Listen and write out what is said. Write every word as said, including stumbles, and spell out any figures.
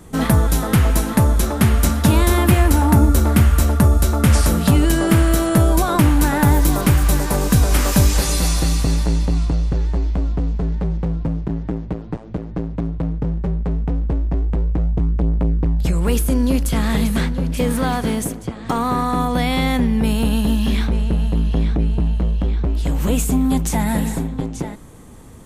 Wasting your time, his love is all in me. You're wasting your time.